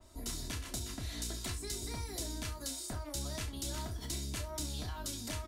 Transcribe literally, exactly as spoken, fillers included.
But this is it, all the sun will wake me up. Tell me, are we done?